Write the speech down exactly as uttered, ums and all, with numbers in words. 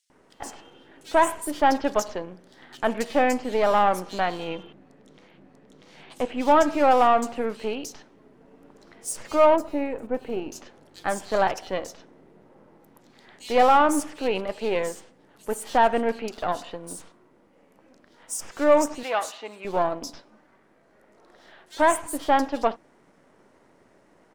Press the center button and return to the alarms menu. If you want your alarm to repeat, scroll to Repeat and select it. The alarm screen appears with seven repeat options. Scroll to the option you want. Press the center button